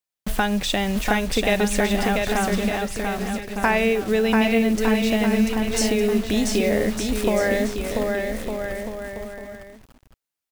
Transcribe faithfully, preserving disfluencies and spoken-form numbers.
function, trying to get a certain outcome. I really made an intention to be here for for